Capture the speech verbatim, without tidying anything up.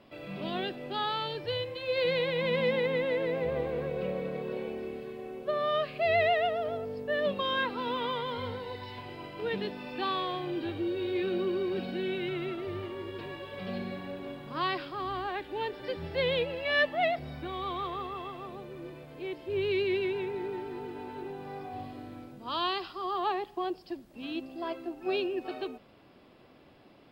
To beat like the wings of the